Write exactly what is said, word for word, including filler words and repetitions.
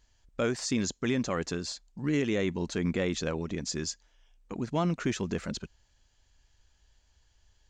Both seen as brilliant orators, really able to engage their audiences, but with one crucial difference.